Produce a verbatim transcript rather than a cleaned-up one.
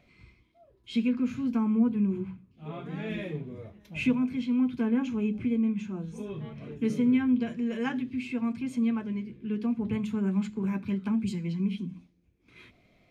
J'ai quelque chose dans moi de nouveau. Amen. Je suis rentrée chez moi tout à l'heure, je ne voyais plus les mêmes choses. Le Seigneur, là, depuis que je suis rentrée, le Seigneur m'a donné le temps pour plein de choses. Avant, je courais après le temps, puis je n'avais jamais fini.